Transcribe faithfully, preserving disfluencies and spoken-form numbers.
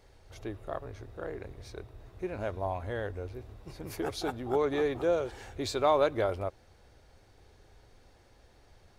Steve Carpenter. He said, great. And he said, he didn't have long hair, does he? And Phil said, well, yeah, he does. He said, oh, that guy's not.